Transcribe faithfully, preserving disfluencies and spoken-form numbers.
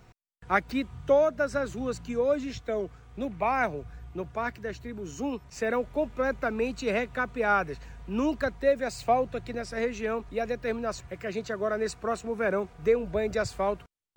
Aqui todas as ruas que hoje estão no bairro, no Parque das Tribos um, serão completamente recapeadas. Nunca teve asfalto aqui nessa região e a determinação é que a gente agora nesse próximo verão dê um banho de asfalto.